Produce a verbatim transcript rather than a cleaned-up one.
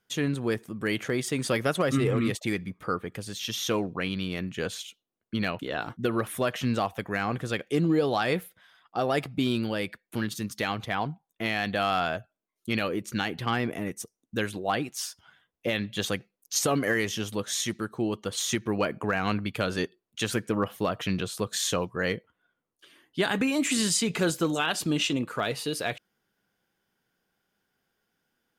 with ray tracing. So like that's why I say mm-hmm. O D S T would be perfect, because it's just so rainy and just, you know, yeah, the reflections off the ground. Because like in real life, I like being like, for instance, downtown, and uh, you know, it's nighttime and it's there's lights, and just like some areas just look super cool with the super wet ground, because it just like the reflection just looks so great. Yeah, I'd be interested to see, because the last mission in Crysis actually